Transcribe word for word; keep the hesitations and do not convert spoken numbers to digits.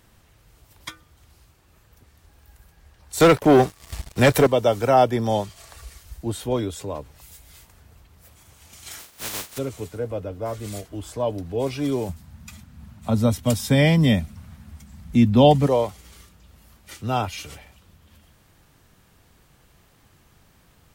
Crkvu ne treba da gradimo u svoju slavu. Crkvu treba da gradimo u slavu Božiju, a za spasenje i dobro naše.